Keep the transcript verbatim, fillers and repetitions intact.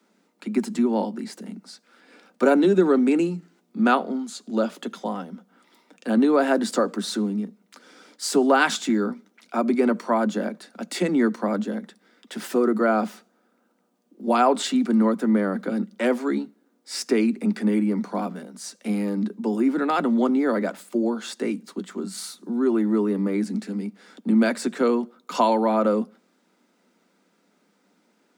could get to do all these things. But I knew there were many mountains left to climb, and I knew I had to start pursuing it. So last year, I began a project, a ten-year project, to photograph wild sheep in North America in every state and Canadian province. And believe it or not, in one year, I got four states, which was really, really amazing to me. New Mexico, Colorado,